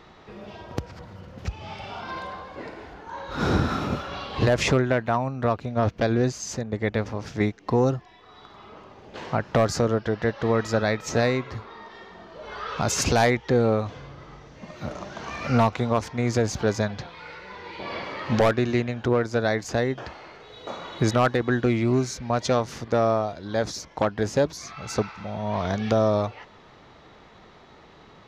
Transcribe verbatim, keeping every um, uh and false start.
Left shoulder down, rocking of pelvis, indicative of weak core. A torso rotated towards the right side. A slight uh, knocking of knees is present. Body leaning towards the right side. Is not able to use much of the left quadriceps, so uh, and the